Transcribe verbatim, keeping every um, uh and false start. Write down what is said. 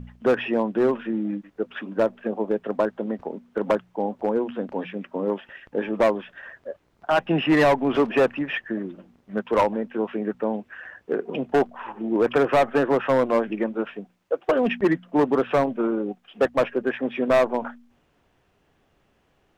da região deles e da possibilidade de desenvolver trabalho também com, trabalho com, com eles, em conjunto com eles, ajudá-los a atingirem alguns objetivos que, naturalmente, eles ainda estão uh, um pouco atrasados em relação a nós, digamos assim. Foi um espírito de colaboração de perceber como as coisas funcionavam